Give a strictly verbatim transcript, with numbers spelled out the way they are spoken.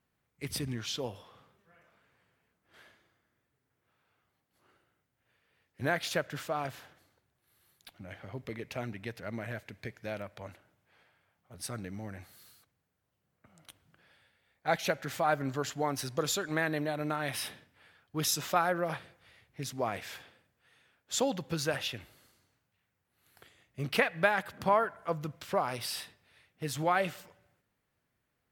It's in your soul. In Acts chapter five, and I hope I get time to get there. I might have to pick that up on, on Sunday morning. Acts chapter five and verse one says, but a certain man named Ananias, with Sapphira, his wife, sold a possession and kept back part of the price his wife